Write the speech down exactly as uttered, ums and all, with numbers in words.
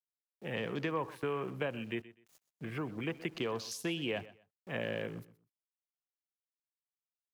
Eh, och det var också väldigt roligt tycker jag att se eh,